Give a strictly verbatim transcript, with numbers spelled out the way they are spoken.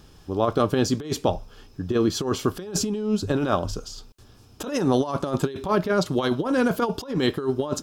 with Locked On Fantasy Baseball, your daily source for fantasy news and analysis. Today in the Locked On Today podcast, why one N F L playmaker wants